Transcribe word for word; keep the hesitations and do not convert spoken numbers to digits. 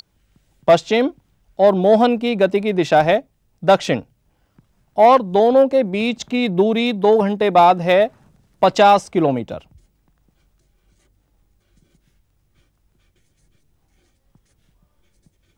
पश्चिम और मोहन की गति की दिशा है दक्षिण, और दोनों के बीच की दूरी दो घंटे बाद है पचास किलोमीटर।